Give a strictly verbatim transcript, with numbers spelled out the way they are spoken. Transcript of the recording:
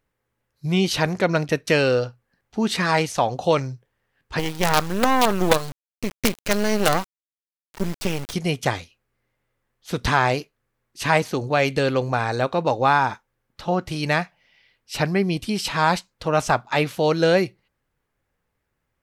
นี่ฉันกำลังจะเจอผู้ชายสองคนพยายามล่อลวงติดๆกันเลยเหรอคุณเจนคิดในใจสุดท้ายชายสูงวัยเดินลงมาแล้วก็บอกว่าโทษทีนะฉันไม่มีที่ชาร์จโทรศัพท์ ไอโฟน เลย